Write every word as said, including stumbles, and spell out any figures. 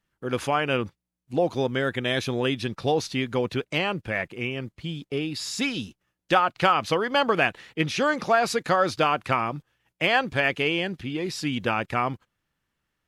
or to find a local American National agent close to you, go to A N P A C, A N P A C dot com. So remember that, insuring classic cars dot com, A N P A C, A N P A C dot com.